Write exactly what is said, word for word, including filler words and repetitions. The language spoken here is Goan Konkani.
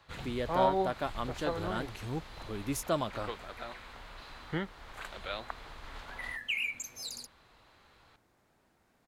पी येता ताका आमच्या घरांत घेवंक भंय दिसता म्हाका.